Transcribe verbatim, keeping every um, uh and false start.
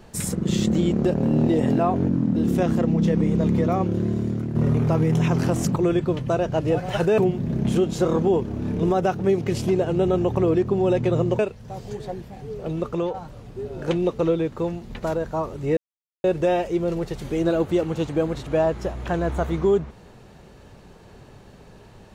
شديد اللي على الفاخر متابعينا الكرام. يعني بطبيعه الحال خاص نقولوا لكم الطريقه ديال التحضير، تجوا تجربوه. المذاق ما يمكنش لينا اننا نقلوه لكم، ولكن غنقلوا غنقلوا غنقلوا لكم الطريقه ديال دائما. متتبعينا الاوفياء، متتبعين متتبعات قناه صافي جود.